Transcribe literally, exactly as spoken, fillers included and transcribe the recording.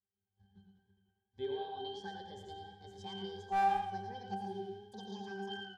The oil on each side of the piston is gently squeezed with through the piston to get the air time yourself.